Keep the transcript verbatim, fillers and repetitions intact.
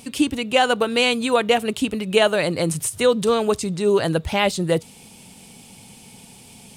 you keep it together, but man, you are definitely keeping it together and, and still doing what you do and the passion that